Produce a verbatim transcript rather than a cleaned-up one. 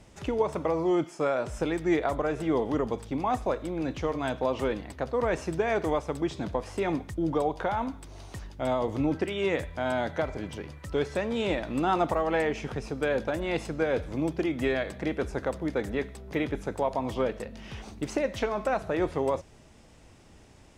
У вас образуются следы абразива выработки масла, именно черное отложение, которые оседают у вас обычно по всем уголкам э, внутри э, картриджей. То есть они на направляющих оседают, они оседают внутри, где крепятся копыта, где крепится клапан сжатия. И вся эта чернота остается у вас